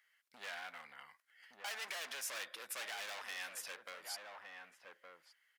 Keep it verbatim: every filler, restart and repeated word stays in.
Yeah, I don't know. Yeah. I think I just like, it's like idle hands type of... Like idle hands type of...